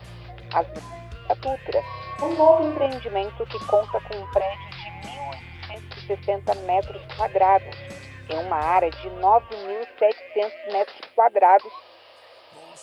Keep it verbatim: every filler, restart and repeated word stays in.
As a Dutra, um novo empreendimento que conta com um prédio de mil oitocentos e sessenta metros quadrados, em uma área de nove mil e setecentos metros quadrados,